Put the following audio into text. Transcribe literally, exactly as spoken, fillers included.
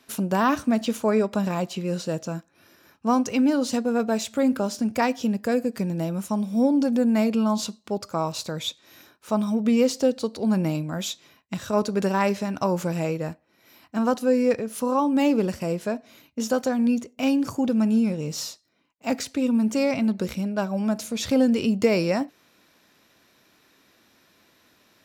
vandaag met je voor je op een rijtje wil zetten. Want inmiddels hebben we bij Springcast een kijkje in de keuken kunnen nemen van honderden Nederlandse podcasters. Van hobbyisten tot ondernemers en grote bedrijven en overheden. En wat we je vooral mee willen geven is dat er niet één goede manier is. Experimenteer in het begin daarom met verschillende ideeën.